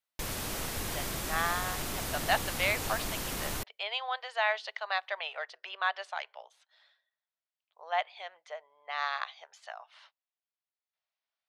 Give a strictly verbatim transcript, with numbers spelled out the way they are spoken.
Deny himself. That's the very first thing he says. If anyone desires to come after me or to be my disciples, let him deny himself.